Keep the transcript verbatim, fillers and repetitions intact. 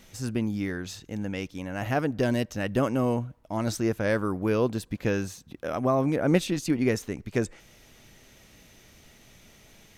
This has been years in the making, and I haven't done it, and I don't know, honestly, if I ever will, just because, well, I'm, I'm interested to see what you guys think, because